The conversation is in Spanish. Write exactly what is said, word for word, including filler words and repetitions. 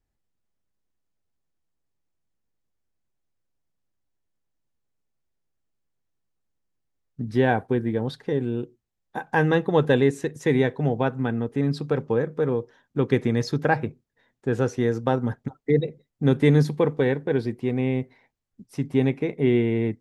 Ya, pues digamos que el A- Ant-Man como tal es, sería como Batman, no tienen superpoder, pero lo que tiene es su traje. Entonces así es Batman. No tiene, no tiene superpoder, pero sí tiene, sí tiene que, eh,